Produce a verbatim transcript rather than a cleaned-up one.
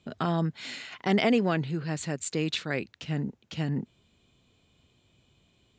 Um, and anyone who has had stage fright can can